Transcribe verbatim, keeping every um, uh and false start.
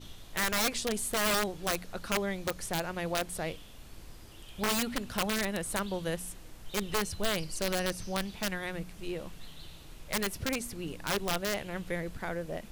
And I actually sell like a coloring book set on my website where you can color and assemble this in this way so that it's one panoramic view. And it's pretty sweet. I love it, and I'm very proud of it.